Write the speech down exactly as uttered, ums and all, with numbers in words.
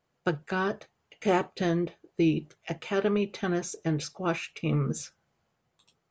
Bagot captained the academy tennis and squash teams.